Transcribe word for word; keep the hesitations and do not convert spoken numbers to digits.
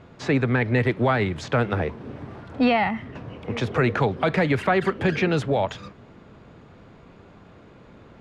see the magnetic waves, don't they? Yeah. Which is pretty cool. OK, your favourite pigeon is what?